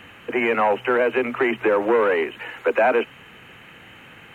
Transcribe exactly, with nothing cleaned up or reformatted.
in Ulster has increased their worries. But that is